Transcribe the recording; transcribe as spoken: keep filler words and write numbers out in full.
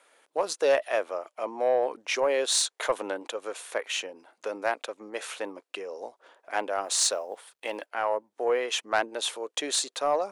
Was there ever a more joyous covenant of affection than that of Mifflin McGill and ourself in our boyish madness for Tusitala?